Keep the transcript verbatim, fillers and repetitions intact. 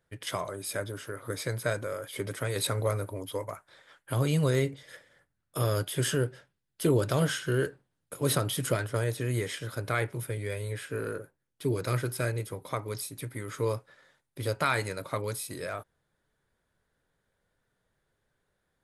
找一下就是和现在的学的专业相关的工作吧。然后因为呃，就是就是我当时我想去转专业，其实也是很大一部分原因是，就我当时在那种跨国企，就比如说比较大一点的跨国企业啊。